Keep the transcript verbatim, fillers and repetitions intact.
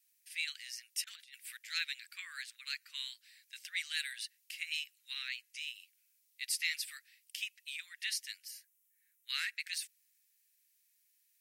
feel is intelligent for driving a car is what I call the three letters K Y D. It stands for keep your distance. Why? Because